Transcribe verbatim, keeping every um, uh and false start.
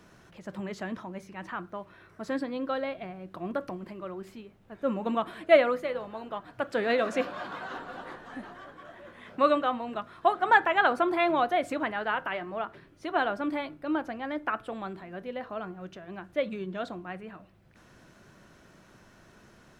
其實同你上堂嘅時間差唔多，我相信應該咧誒講得動聽過老師，都唔好咁講，因為有老師喺度，唔好咁講，得罪咗啲老師。唔好咁講，唔好咁講。好，咁啊，大家留心聽喎，即係小朋友打，大人唔好啦。小朋友留心聽，咁啊陣間咧答中問題嗰啲咧可能有獎噶，即係完咗崇拜之後。